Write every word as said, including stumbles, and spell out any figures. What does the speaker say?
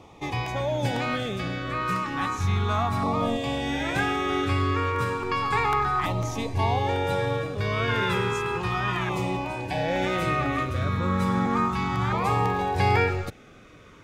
told me that she loved me, and she always played a clever